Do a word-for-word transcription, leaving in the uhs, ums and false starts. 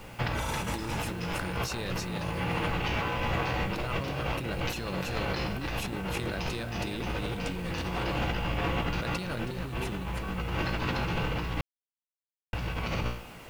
gucung kacel dako ma ki laco gucung ki latin tidi latin aye gucung